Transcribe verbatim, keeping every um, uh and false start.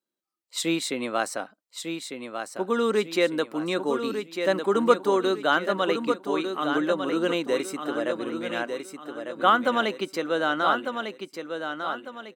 ஸ்ரீ ஸ்ரீனிவாசா ஸ்ரீ ஸ்ரீனிவாசா புகழூரைச் சேர்ந்த புண்ணியகோடி தன் குடும்பத்தோடு காந்தமலைக்கு போய் அங்குள்ள முருகனை தரிசித்து வர விரும்பினார். தரிசித்து வர காந்தமலைக்கு செல்வதானால் காந்தமலைக்கு செல்வதானால்